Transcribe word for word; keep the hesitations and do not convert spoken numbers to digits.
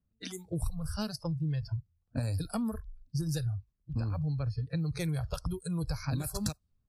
اللي من خارج تنظيماتهم. أيه. الامر زلزلهم وتعبهم برشا، لانهم كانوا يعتقدوا انه تحالفهم